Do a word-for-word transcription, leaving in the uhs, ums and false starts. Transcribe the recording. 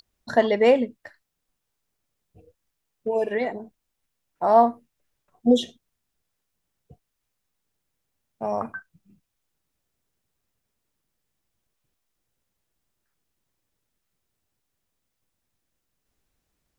خلي بالك. والرئة. اه. مش. اه.